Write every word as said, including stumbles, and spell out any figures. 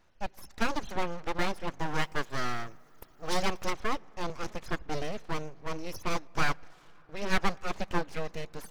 It's kind of reminds me of the work of uh, William Clifford in Ethics of Belief when, when he said that we have an ethical duty to